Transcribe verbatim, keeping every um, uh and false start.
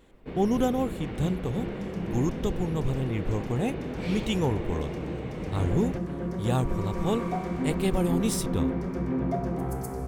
অনুদানৰ সিদ্ধান্ত গুৰুত্বপূৰ্ণভাৱে নিৰ্ভৰ কৰে মিটিঙৰ ওপৰত আৰু ইয়াৰ ফলাফল একেবাৰে অনিশ্চিত।